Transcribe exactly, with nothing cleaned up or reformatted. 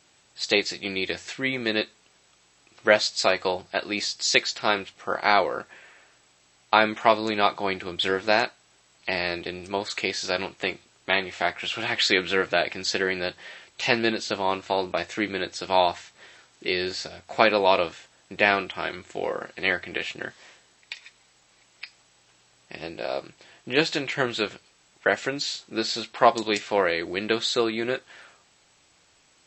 states that you need a three minute rest cycle at least six times per hour. I'm probably not going to observe that, and in most cases I don't think manufacturers would actually observe that, considering that ten minutes of on followed by three minutes of off is uh, quite a lot of downtime for an air conditioner. And um, just in terms of reference, this is probably for a windowsill unit